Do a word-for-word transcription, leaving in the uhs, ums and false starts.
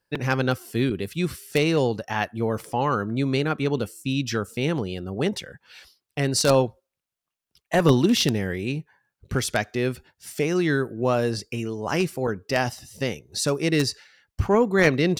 didn't have enough food. If you failed at your farm, you may not be able to feed your family in the winter. And so evolutionary perspective, failure was a life or death thing. So it is programmed into